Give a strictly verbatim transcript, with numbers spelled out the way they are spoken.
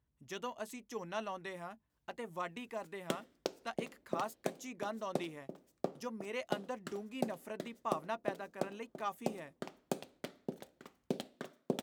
ਜਦੋਂ ਅਸੀਂ ਝੋਨਾ ਲਾਉਂਦੇ ਹਾਂ ਅਤੇ ਵਾਢੀ ਕਰਦੇ ਹਾਂ ਤਾਂ ਇੱਕ ਖ਼ਾਸ ਕੱਚੀ ਗੰਧ ਆਉਂਦੀ ਹੈ ਜੋ ਮੇਰੇ ਅੰਦਰ ਡੂੰਘੀ ਨਫ਼ਰਤ ਦੀ ਭਾਵਨਾ ਪੈਦਾ ਕਰਨ ਲਈ ਕਾਫ਼ੀ ਹੈ।